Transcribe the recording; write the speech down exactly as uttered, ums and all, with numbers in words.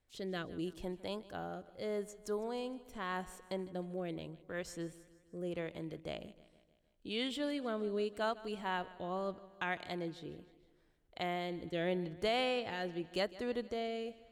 that we can think of is doing tasks in the morning versus later in the day. Usually when we wake up, we have all of our energy. And during the day, as we get through the day,